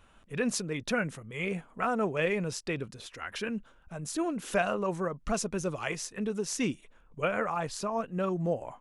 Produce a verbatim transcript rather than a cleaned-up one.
It instantly turned from me, ran away in a state of distraction, and soon fell over a precipice of ice into the sea, where I saw it no more.